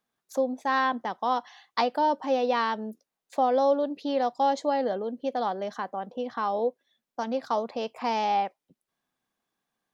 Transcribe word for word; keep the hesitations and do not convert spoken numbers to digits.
ซุ่มซ่าม แต่ก็ไอซ์ก็พยายามฟอลโลว์รุ่นพี่ แล้วก็ช่วยเหลือรุ่นพี่ตลอดเลยค่ะ ตอนที่เขา ตอนที่เขาเทกแคร์